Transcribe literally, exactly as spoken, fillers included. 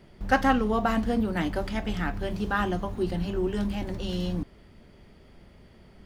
ก็ถ้ารู้ว่าบ้านเพื่อนอยู่ไหนก็แค่ไปหาเพื่อนที่บ้านแล้วก็คุยกันให้รู้เรื่องแค่นั้นเอง